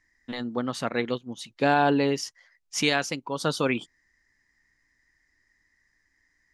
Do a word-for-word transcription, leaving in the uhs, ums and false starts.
tienen buenos arreglos musicales, sí hacen cosas originales